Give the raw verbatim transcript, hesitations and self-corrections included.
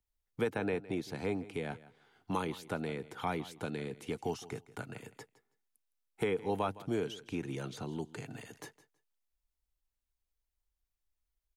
vetäneet niissä henkeä, maistaneet, haistaneet ja koskettaneet. He ovat myös kirjansa lukeneet.